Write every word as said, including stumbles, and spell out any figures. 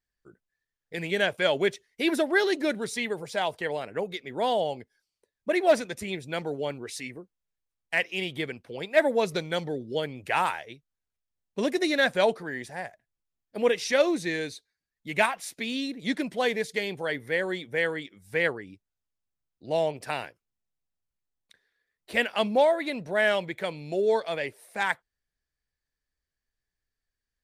in the N F L, which he was a really good receiver for South Carolina. Don't get me wrong, but he wasn't the team's number one receiver at any given point. Never was the number one guy. But look at the N F L career he's had. And what it shows is you got speed. You can play this game for a very, very, very long time. Can Amarian Brown become more of a factor